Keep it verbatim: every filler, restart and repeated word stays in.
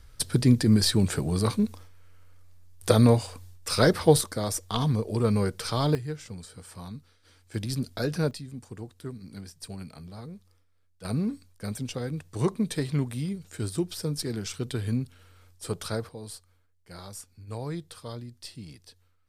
bedingte Emissionen verursachen, dann noch treibhausgasarme oder neutrale Herstellungsverfahren für diesen alternativen Produkte und Investitionen in Anlagen, dann, ganz entscheidend, Brückentechnologie für substanzielle Schritte hin zur Treibhausgasneutralität.